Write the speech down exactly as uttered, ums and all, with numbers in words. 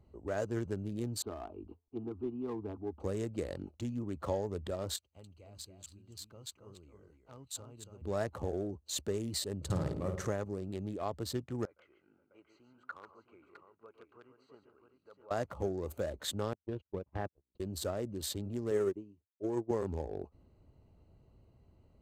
rather than the inside. In the video that will play again, do you recall the dust and gases we discussed earlier? Outside of the black hole, space and time are traveling in the opposite direction. It seems complicated, but to put it simply, the black hole affects not just what happens inside the singularity or wormhole,